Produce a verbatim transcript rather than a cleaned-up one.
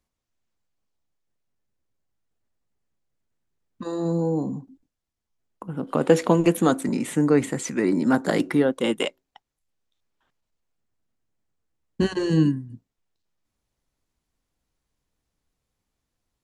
おー、そっか、私今月末にすんごい久しぶりにまた行く予定で。うん。